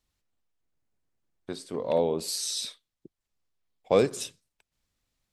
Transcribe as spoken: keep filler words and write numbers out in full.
Bist du aus Holz?